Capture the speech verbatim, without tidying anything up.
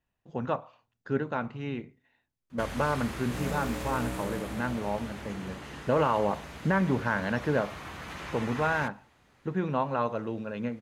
ทุกคนก็คือด้วยความที่แบบบ้านมันพื้นที่บ้านมันกว้างนะเขาเลยแบบนั่งล้อมกันเต็มเลยแล้วเราอ่ะนั่งอยู่ห่างอะนะคือแบบสมมุติว่าลูกพี่ลูกน้องเรากับลุงอะไรเงี้ย